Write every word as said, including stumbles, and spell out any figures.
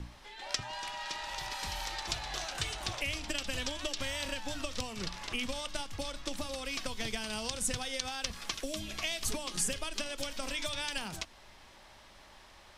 Entra a telemundo p r punto com y vota por tu favorito, que el ganador se va a llevar un Xbox de parte de Puerto Rico Gana.